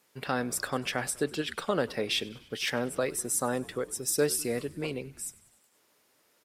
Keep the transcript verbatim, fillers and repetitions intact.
Sometimes contrasted to connotation, which translates a sign to its associated meanings.